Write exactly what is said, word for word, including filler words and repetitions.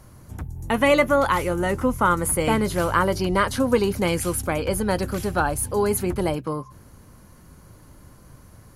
Available at your local pharmacy. Benadryl Allergy Natural Relief Nasal Spray is a medical device. Always read the label.